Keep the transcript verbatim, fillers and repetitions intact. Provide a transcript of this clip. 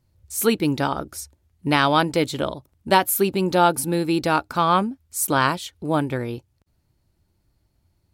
Sleeping Dogs, now on digital. That's sleepingdogsmovie.com slash Wondery.